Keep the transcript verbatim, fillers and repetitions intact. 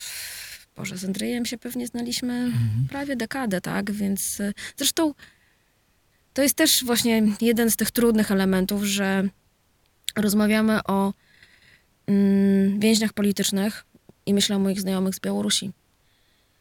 Boże, z Andrzejem się pewnie znaliśmy mhm. prawie dekadę, tak? Więc zresztą to jest też właśnie jeden z tych trudnych elementów, że rozmawiamy o mm, więźniach politycznych i myślę o moich znajomych z Białorusi.